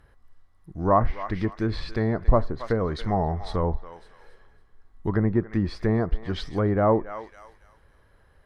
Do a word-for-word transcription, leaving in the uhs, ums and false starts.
rush to get this stamp, plus it's fairly small, so we're going to get these stamps just laid out